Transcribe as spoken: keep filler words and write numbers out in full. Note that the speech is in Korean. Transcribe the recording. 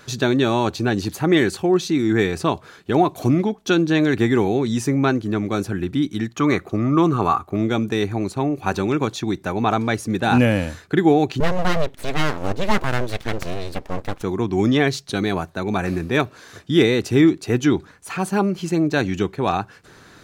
시장은요, 지난 이십삼일 서울시의회에서 영화 건국전쟁을 계기로 이승만 기념관 설립이 일종의 공론화와 공감대 형성 과정을 거치고 있다고 말한 바 있습니다. 네. 그리고 기념관 입지가 어디가 바람직한지 이제 본격적으로 논의할 시점에 왔다고 말했는데요. 이에 제주 사 삼 희생자 유족회와